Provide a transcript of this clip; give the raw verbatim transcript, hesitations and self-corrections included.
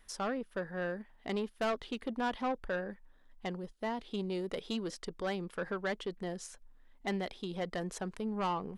sorry for her, and he felt he could not help her, and with that he knew that he was to blame for her wretchedness, and that he had done something wrong.